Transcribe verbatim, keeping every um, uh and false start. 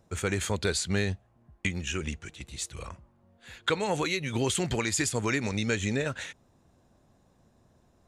fallait fantasmer une jolie petite histoire. Comment envoyer du gros son pour laisser s'envoler mon imaginaire